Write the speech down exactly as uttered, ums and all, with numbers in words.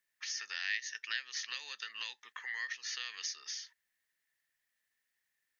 subsidized at levels lower than local commercial services.